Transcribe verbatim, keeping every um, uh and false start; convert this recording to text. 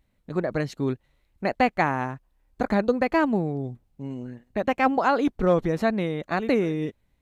Iku nek preschool. Nek T K tergantung T K-mu. Hmm. Nek T K-mu Al Ibro biasane ate.